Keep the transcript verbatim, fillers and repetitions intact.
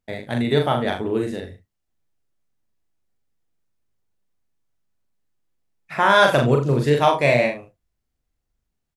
อันนี้ด้วยความอยากรู้เฉยๆถ้าสมมติหนูชื่อข้าวแกง